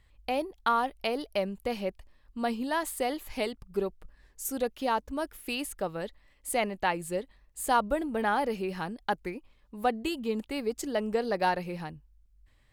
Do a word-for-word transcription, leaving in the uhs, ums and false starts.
N R L M ਤਹਿਤ ਮਹਿਲਾ self help group ਸੁਰੱਖਿਆਤਮਕ face cover, sanitiser, ਸਾਬਣ ਬਣਾ ਰਹੇ ਹਨ ਅਤੇ ਵੱਡੀ ਗਿਣਤੀ ਵਿੱਚ ਲੰਗਰ ਲਗਾ ਰਹੇ ਹਨ।